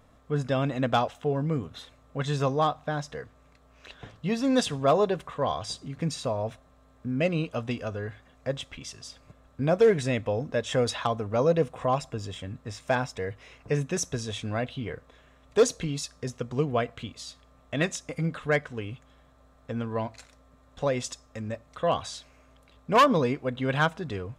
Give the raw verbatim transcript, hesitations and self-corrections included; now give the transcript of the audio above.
was done in about four moves, which is a lot faster. Using this relative cross, you can solve many of the other edge pieces. Another example that shows how the relative cross position is faster is this position right here. This piece is the blue-white piece, and it's incorrectly in the wrong placed in the cross. Normally, what you would have to do